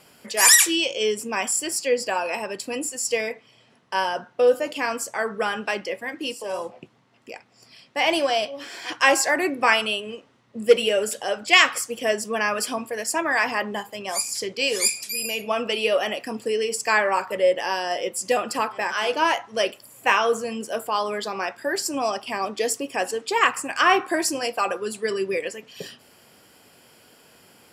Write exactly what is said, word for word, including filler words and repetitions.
Jaxie is my sister's dog. I have a twin sister. Uh, both accounts are run by different people. So, yeah. But anyway, I started Vining videos of Jax because when I was home for the summer, I had nothing else to do. We made one video and it completely skyrocketed. Uh, it's Don't Talk Back. I got like thousands of followers on my personal account just because of Jax, and I personally thought it was really weird. I was like,